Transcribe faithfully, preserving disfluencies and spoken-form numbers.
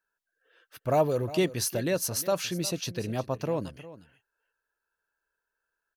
В правой руке пистолет с оставшимися четырьмя патронами.